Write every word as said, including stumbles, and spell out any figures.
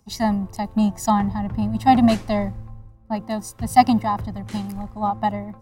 teach them techniques on how to paint. We try to make their, like the, the second draft of their painting look a lot better.